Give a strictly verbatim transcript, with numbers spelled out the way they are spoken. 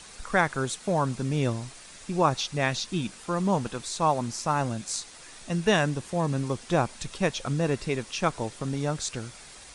Crackers formed the meal. He watched Nash eat for a moment of solemn silence, and then the foreman looked up to catch a meditative chuckle from the youngster.